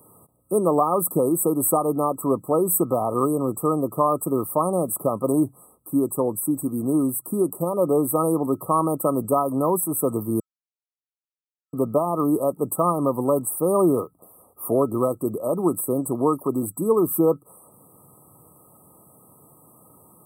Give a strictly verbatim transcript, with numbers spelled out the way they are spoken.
In the Laus case, they decided not to replace the battery and return the car to their finance company. Kia told C T V News Kia Canada is unable to comment on the diagnosis of the vehicle, the battery at the time of alleged failure. Ford directed Edwardson to work with his dealership